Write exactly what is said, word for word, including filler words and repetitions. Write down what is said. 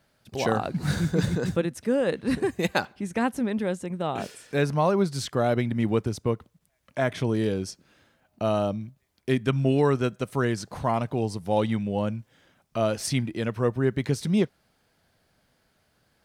blog, sure. But it's good. Yeah. He's got some interesting thoughts. As Molly was describing to me what this book actually is, um, it, the more that the phrase Chronicles Volume One uh, seemed inappropriate, because to me,